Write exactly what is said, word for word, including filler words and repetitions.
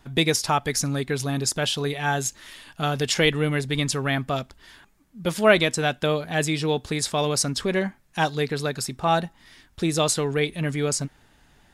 biggest topics in Lakers land, especially as uh, the trade rumors begin to ramp up. Before I get to that, though, as usual, please follow us on Twitter at Lakers Legacy Pod. Please also rate and review us on